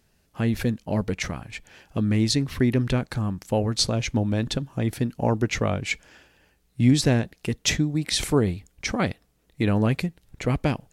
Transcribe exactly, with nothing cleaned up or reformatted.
hyphen arbitrage. amazingfreedom.com forward slash momentum hyphen arbitrage. Use that. Get two weeks free. Try it. You don't like it? Drop out.